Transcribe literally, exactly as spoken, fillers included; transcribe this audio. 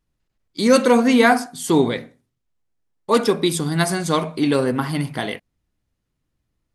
Y otros días sube ocho pisos en ascensor y los demás en escalera.